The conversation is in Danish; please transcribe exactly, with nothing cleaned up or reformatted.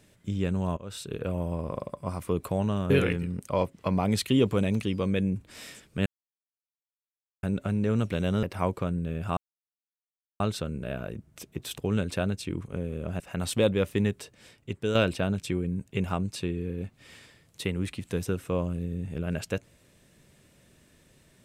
i januar også, og, og har fået corner, øh, og, og mange skriger på en angriber, men, men han, han nævner blandt andet, at Hákon øh, Haraldsson er et, et strålende alternativ, øh, og han, han har svært ved at finde et, et bedre alternativ end, end ham til, øh, til en udskifter i stedet for, øh, eller en erstat.